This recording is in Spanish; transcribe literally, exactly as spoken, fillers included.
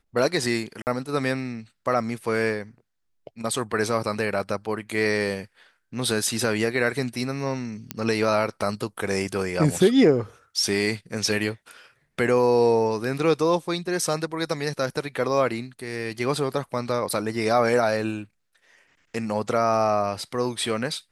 ¿Verdad que sí? Realmente también para mí fue una sorpresa bastante grata porque, no sé, si sabía que era argentino no, no le iba a dar tanto crédito, ¿En digamos. serio? Sí, en serio. Pero dentro de todo fue interesante porque también estaba este Ricardo Darín que llegó a hacer otras cuantas, o sea, le llegué a ver a él en otras producciones.